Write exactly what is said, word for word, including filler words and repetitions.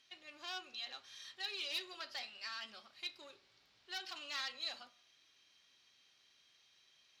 เงินเพิ่มอย่างเงี้ยแล้วแล้วอยู่ให้กูมาแต่งงานเหรอให้กูเริ่มทำงานอย่างเงี้ยเหรอ